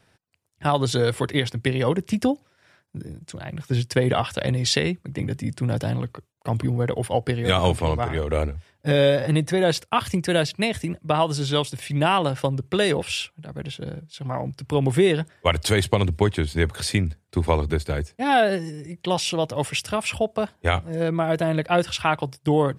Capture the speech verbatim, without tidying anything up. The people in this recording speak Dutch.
haalden ze voor het eerst een periodetitel. Toen eindigden ze tweede achter N E C. Ik denk dat die toen uiteindelijk kampioen werden of al periode. Ja, of al een periode hadden. Uh, en in twintig achttien, twintig negentien behaalden ze zelfs de finale van de play-offs. Daar werden ze, zeg maar, om te promoveren. Er waren twee spannende potjes, die heb ik gezien, toevallig destijds. Ja, ik las wat over strafschoppen. Ja. Uh, maar uiteindelijk uitgeschakeld door